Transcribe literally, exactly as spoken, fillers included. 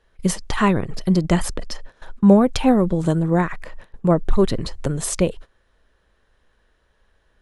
is a tyrant and a despot, more terrible than the rack, more potent than the stake.